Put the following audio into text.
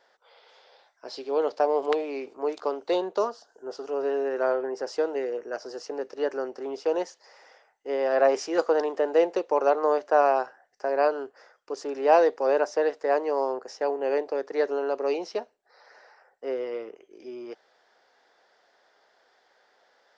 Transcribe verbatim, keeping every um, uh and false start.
Así que bueno, estamos muy, muy contentos, nosotros desde la organización de la Asociación de Triatlón Trimisiones, eh, agradecidos con el intendente por darnos esta, esta gran posibilidad de poder hacer este año, aunque sea un evento de triatlón en la provincia. Eh, y